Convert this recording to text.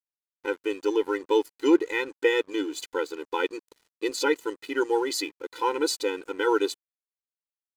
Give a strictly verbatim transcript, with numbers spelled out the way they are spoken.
have been delivering both good and bad news to President Biden. Insight from Peter Morici, economist and emeritus